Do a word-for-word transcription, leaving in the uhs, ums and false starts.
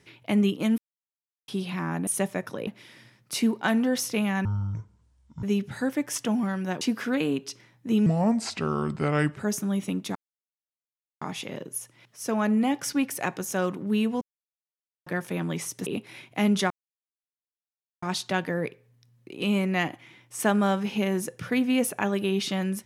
and the influence he had specifically to understand the perfect storm that to create the monster that I personally think Josh is. So on next week's episode, we will Duggar family specifically and Josh, Josh Duggar in some of his previous allegations